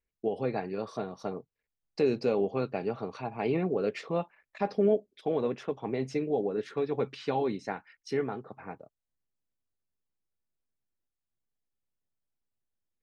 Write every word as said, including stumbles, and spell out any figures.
我会感觉很很，对对对，我会感觉很害怕，因为我的车它从从我的车旁边经过，我的车就会飘一下，其实蛮可怕的。